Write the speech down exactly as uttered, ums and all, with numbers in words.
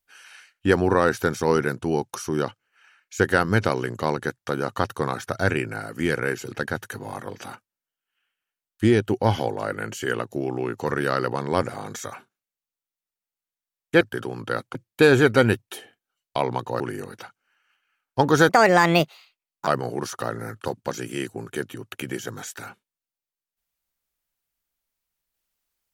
ja muraisten soiden tuoksuja sekä metallin kalketta ja katkonaista ärinää viereiseltä Kätkävaaralta. Pietu Aholainen siellä kuului korjailevan ladaansa. Kettitunteat, tee sieltä nyt, Alma kuulijoita. Onko se toillanni? Aimo Hurskainen toppasi hiikun ketjut kitisemästä.